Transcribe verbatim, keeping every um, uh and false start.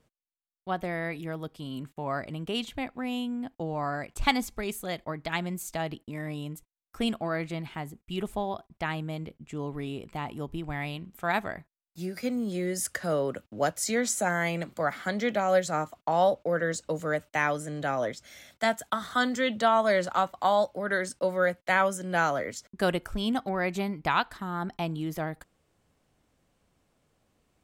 Whether you're looking for an engagement ring or tennis bracelet or diamond stud earrings, Clean Origin has beautiful diamond jewelry that you'll be wearing forever. You can use code What's Your Sign for one hundred dollars off all orders over one thousand dollars. That's one hundred dollars off all orders over one thousand dollars. Go to clean origin dot com and use our